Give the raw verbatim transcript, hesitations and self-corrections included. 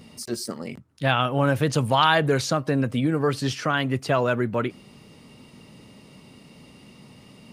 consistently. Yeah, when if it's a vibe, there's something that the universe is trying to tell everybody.